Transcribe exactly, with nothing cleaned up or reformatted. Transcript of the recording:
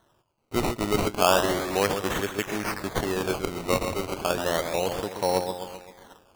This luminosity is more specifically situated in the vessels and are also called